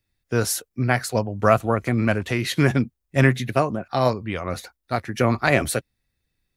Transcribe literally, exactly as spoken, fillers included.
this next level breath work and meditation and energy development. I'll be honest, Doctor Joan, I am such